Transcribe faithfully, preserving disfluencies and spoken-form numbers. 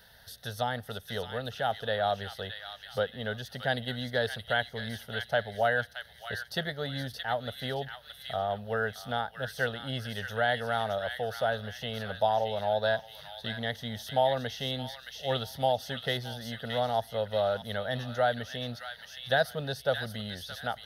It's designed for the field. We're in the shop today, obviously, but you know, just to kind of give you guys some practical use for this type of wire. It's typically used out in the field um, where it's not necessarily easy to drag around a, a full-size machine and a bottle and all that. So you can actually use smaller machines or the small suitcases that you can run off of uh, you know, engine drive machines. That's when this stuff would be used. It's not